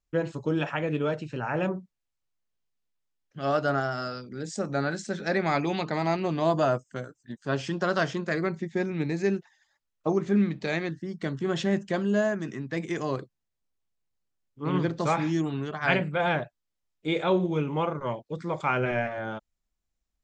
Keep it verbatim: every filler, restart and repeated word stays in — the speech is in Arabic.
في كل حاجة دلوقتي في العالم. اه ده انا لسه ده انا لسه قاري معلومه كمان عنه ان هو بقى في في ألفين وتلاتة وعشرين تقريبا في فيلم نزل. اول فيلم اتعمل فيه كان فيه مشاهد كامله من انتاج اي اي، من غير امم صح. تصوير ومن غير حاجه. عارف بقى ايه اول مرة اطلق على